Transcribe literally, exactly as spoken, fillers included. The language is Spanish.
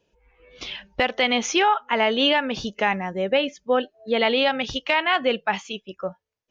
Perteneció a la Liga Mexicana de Beisbol y a la Liga Mexicana del Pacífico.